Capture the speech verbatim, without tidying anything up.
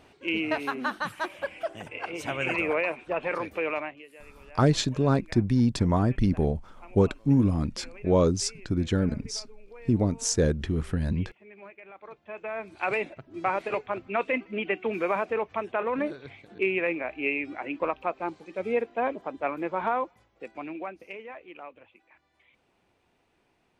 Y, y digo, ya, ya se rompió la magia. Ya digo, ya. I should like to be to my people what Ulant was to the Germans, he once said to a friend. A ver, bájate los pantalones, no te, ni te tumbe, bájate los pantalones y venga, y ahí con las patas un poquito abiertas, los pantalones bajados, te pone un guante ella y la otra chica.